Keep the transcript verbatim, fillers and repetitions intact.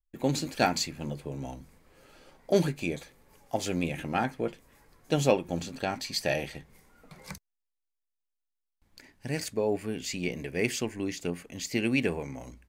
de concentratie van dat hormoon. Omgekeerd, als er meer gemaakt wordt, dan zal de concentratie stijgen. Rechtsboven zie je in de weefselvloeistof een steroïdehormoon.